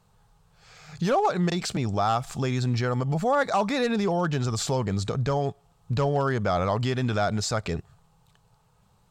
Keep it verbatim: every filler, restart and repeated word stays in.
You know what makes me laugh, ladies and gentlemen? Before I, I'll get into the origins of the slogans. Don't, don't, don't worry about it. I'll get into that in a second.